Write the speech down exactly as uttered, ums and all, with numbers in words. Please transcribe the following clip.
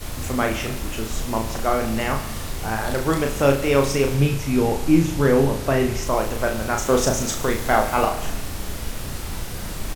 information, which was months ago and now. Uh, and the rumoured third D L C of Meteor is real, and barely started development. That's for Assassin's Creed Valhalla.